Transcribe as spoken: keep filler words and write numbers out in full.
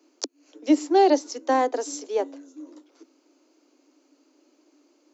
весной расцветает рассвет